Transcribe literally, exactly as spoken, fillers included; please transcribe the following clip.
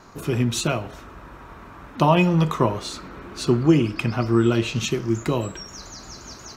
for himself, dying on the cross so we can have a relationship with God.